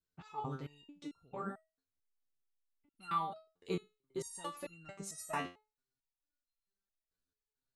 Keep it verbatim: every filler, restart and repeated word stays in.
holiday decor. Now, it is so fitting that this is set